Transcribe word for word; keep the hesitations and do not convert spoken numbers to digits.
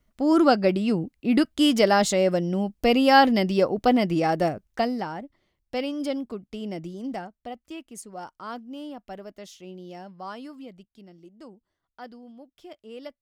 ಪೂರ್ವ ಗಡಿಯು ಇಡುಕ್ಕಿ ಜಲಾಶಯವನ್ನು ಪೆರಿಯಾರ್ ನದಿಯ ಉಪನದಿಯಾದ ಕಲ್ಲಾರ್, ಪೆರಿನ್ಜನ್ಕುಟ್ಟಿ ನದಿಯಿಂದ ಪ್ರತ್ಯೇಕಿಸುವ ಆಗ್ನೇಯ ಪರ್ವತಶ್ರೇಣಿಯ ವಾಯುವ್ಯ ದಿಕ್ಕಿನಲ್ಲಿದ್ದು, ಅದು ಮುಖ್ಯ ಏಲಕ್ಕಿ